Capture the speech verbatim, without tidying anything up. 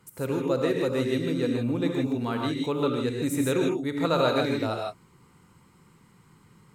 ತರು ಪದೇ ಪದೇ ಎಮ್ಮೆಯನ್ನು ಮೂಲೆ ಗುಂಪು ಮಾಡಿ ಕೊಲ್ಲಲು ಯತ್ನಿಸಿದರೂ ವಿಫಲರಾಗಲಿಲ್ಲ.